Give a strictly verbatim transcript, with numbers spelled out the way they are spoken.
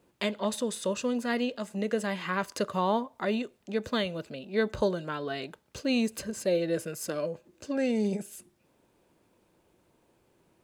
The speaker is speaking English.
and also social anxiety of niggas I have to call. Are you, you're playing with me. You're pulling my leg. Please to say it isn't so. Please.